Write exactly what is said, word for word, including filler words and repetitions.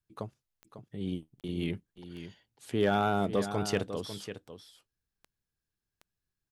y, y, y fui a fui dos conciertos. Dos conciertos.